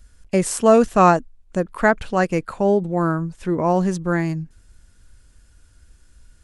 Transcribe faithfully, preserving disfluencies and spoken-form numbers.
a slow thought that crept like a cold worm through all his brain.